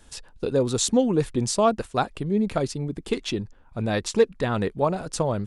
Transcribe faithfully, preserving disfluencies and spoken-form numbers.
that there was a small lift inside the flat communicating with the kitchen, and they had slipped down it one at a time